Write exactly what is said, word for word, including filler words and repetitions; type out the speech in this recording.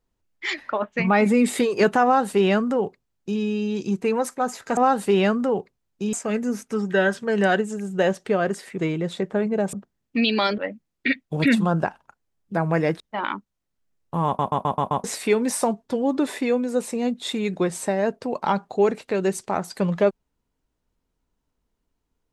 Com Mas certeza. enfim, eu tava vendo e, e tem umas classificações, tava vendo e são dos, dos dez melhores e dos dez piores filmes dele. Achei tão engraçado. Me manda, velho. Vou te mandar. Dá uma olhadinha. Tá. Ó, ó, ó, ó, ó. Os filmes são tudo filmes assim antigos, exceto A Cor que Caiu do Espaço, que eu nunca